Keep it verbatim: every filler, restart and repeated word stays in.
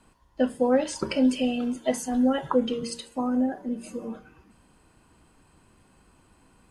The forest contains a somewhat reduced fauna and flora.